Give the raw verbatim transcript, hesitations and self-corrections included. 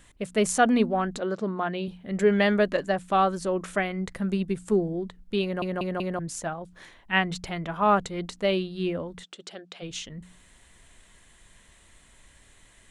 If they suddenly want a little money and remember that their father's old friend can be befooled, being in himself and tender-hearted, they yield to temptation.